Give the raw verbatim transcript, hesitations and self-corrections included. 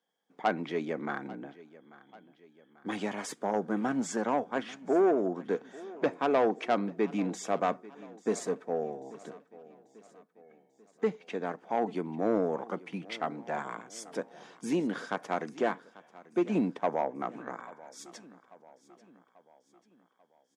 پنجه من. مگر اسباب من ز راهش برد، به هلاکم بدین سبب بسپرد. به که در پای مرغ پیچم دست، زین خطرگه بدین توانم رست.